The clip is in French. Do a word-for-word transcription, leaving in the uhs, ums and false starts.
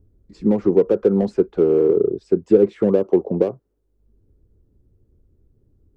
Effectivement, je ne vois pas tellement cette, euh, cette direction-là pour le combat.